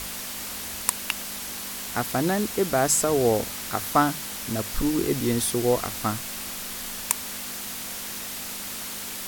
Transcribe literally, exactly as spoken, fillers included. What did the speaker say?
Afanan ebaasa wɔ afa na puw ebien nso wɔ afa.